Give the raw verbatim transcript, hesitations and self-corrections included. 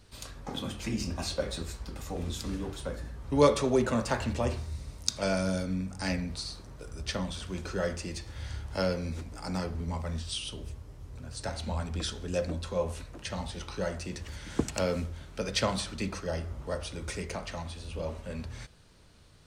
What was the most pleasing aspect of the performance from your perspective? We worked all week on attacking play, um, and the chances we created. Um, I know we might have only sort of, you know, stats might only be sort of eleven or twelve chances created, um, but the chances we did create were absolute clear-cut chances as well. And